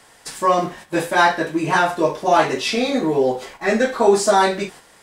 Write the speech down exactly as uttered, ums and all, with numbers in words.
from the fact that we have to apply the chain rule and the cosine